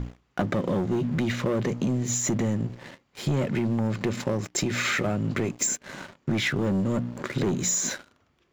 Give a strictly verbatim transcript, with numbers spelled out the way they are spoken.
About a week before the incident, he had removed the faulty front brakes, which were not replaced.